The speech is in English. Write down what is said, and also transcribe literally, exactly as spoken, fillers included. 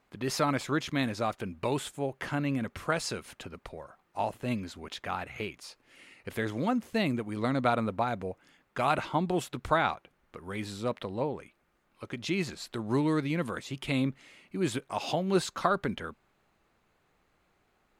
The dishonest rich man is often boastful, cunning, and oppressive to the poor, all things which God hates. If there's one thing that we learn about in the Bible, God humbles the proud, but raises up the lowly. Look at Jesus, the ruler of the universe. He came, he was a homeless carpenter,